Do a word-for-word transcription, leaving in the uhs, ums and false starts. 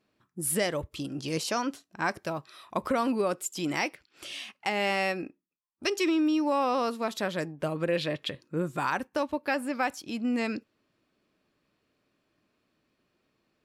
zero przecinek pięćdziesiąt, tak, to okrągły odcinek. E, będzie mi miło, zwłaszcza, że dobre rzeczy warto pokazywać innym.